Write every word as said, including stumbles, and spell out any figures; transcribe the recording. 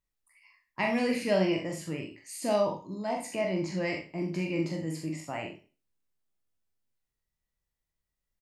I'm really feeling it this week. So let's get into it and dig into this week's fight.